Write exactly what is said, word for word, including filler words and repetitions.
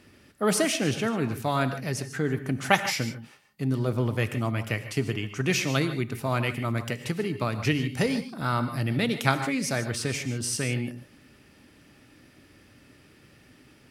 A recession is generally defined as a period of contraction in the level of economic activity. Traditionally, we define economic activity by G D P, um, and in many countries, a recession is seen